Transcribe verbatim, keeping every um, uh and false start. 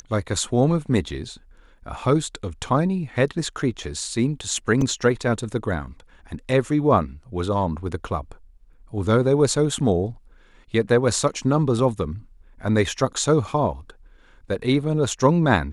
Like a swarm of midges, a host of tiny, headless creatures seemed to spring straight out of the ground, and every one was armed with a club. Although they were so small, yet there were such numbers of them, and they struck so hard, that even a strong man